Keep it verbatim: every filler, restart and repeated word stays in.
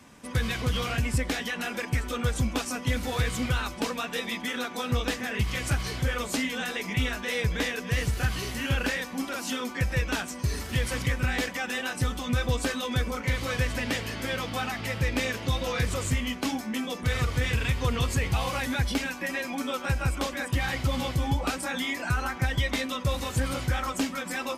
Pendejos lloran y se callan al ver que esto no es un pasatiempo, es una forma de vivir la cual no deja riqueza, pero sí la alegría de ver, de estar y la reputación que te das. Piensas que traer cadenas y autos nuevos es lo mejor que puedes tener, pero para qué tener todo eso si ni tú mismo pero te reconoce. Ahora imagínate en el mundo tantas copias que hay como tú al salir a la calle viendo todos esos carros influenciados